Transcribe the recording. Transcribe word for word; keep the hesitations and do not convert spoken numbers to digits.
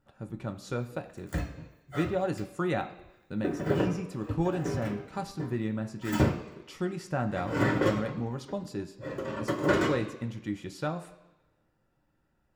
have become so effective. Vidyard is a free app that makes it easy to record and send custom video messages that truly stand out and generate more responses. It's a great way to introduce yourself